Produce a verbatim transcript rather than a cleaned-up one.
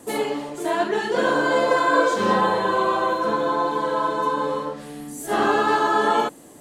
Sable de